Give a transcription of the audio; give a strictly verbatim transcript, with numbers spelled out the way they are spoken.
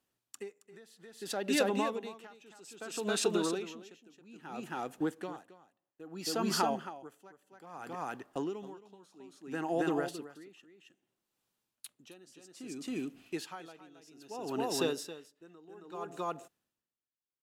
It, this, this, this idea, this idea of Imagine captures the specialness of the relationship that we have, we have with God. God. That we that somehow, we somehow reflect God, God a little more closely than all than the rest all the of creation. creation. Genesis, Genesis two is highlighting this as well, when it says, then the Lord God, God